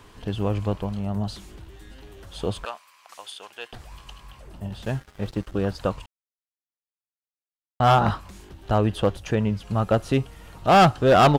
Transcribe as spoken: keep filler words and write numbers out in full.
ეს ვაჟ ბატონი ამას სოსკა გავსწორდეთ ესე ერთი ტყვიაც დაგვჭირდა აა დავიცვათ ჩვენი მაკაცი აა ამ